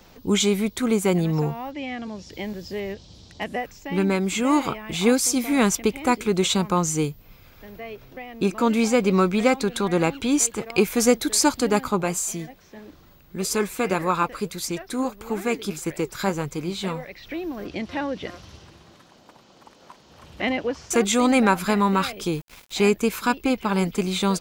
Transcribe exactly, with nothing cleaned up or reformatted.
où j'ai vu tous les animaux. Le même jour, j'ai aussi vu un spectacle de chimpanzés. Ils conduisaient des mobylettes autour de la piste et faisaient toutes sortes d'acrobaties. Le seul fait d'avoir appris tous ces tours prouvait qu'ils étaient très intelligents. Cette journée m'a vraiment marquée. J'ai été frappée par l'intelligence